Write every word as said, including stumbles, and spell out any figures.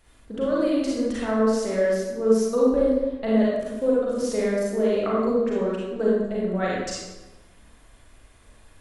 The door leading to the tower stairs was open, and at the foot of the stairs lay Uncle George, limp and white.